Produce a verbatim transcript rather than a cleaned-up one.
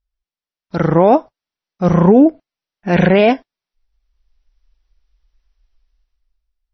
ро, ру, ре.